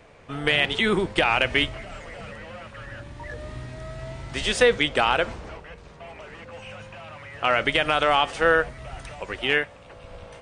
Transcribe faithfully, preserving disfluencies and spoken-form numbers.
Man, you gotta be. Did you say we got him? Alright, we got another officer over here.